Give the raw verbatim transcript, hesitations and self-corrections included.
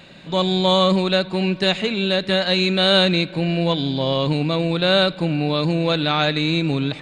الله لكم تحلة أيمانكم والله مولاكم وهو العليم الحكيم.